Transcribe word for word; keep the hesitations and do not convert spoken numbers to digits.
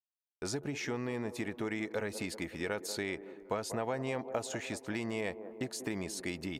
запрещенные на территории Российской Федерации по основаниям осуществления экстремистской деятельности.